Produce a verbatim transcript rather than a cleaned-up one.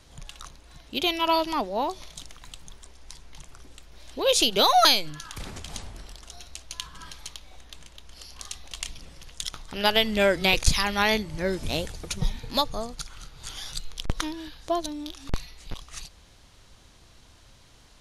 You didn't know that was my wall? What is she doing? I'm not a nerd next. I'm not a nerd next. What's my mother?